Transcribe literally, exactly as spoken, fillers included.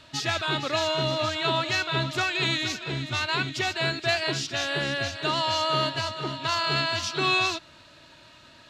شبم رویای من تویی، منم که دل به عشق دادم مجنون.